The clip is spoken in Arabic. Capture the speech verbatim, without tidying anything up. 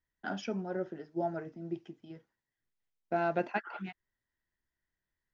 أشرب مرّة في الأسبوع، مرّتين بالكتير، فباتحكّم يعني.